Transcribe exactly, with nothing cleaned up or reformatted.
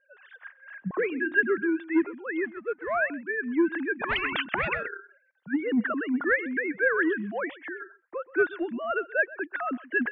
Green has introduced evenly into the drawing bin using a golden threader. The incoming grain may vary in moisture, but this will not affect the constant